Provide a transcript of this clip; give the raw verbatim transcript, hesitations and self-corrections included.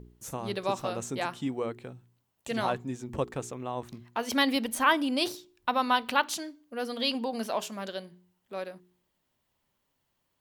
Zahl, jede Woche. Zahl, das sind ja. die Keyworker. Die genau. halten diesen Podcast am Laufen. Also ich meine, wir bezahlen die nicht, aber mal klatschen oder so ein Regenbogen ist auch schon mal drin, Leute.